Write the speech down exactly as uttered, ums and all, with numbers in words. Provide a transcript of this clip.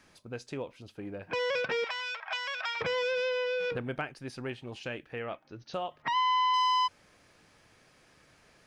But there's two options for you there. Then we're back to this original shape here up to the top.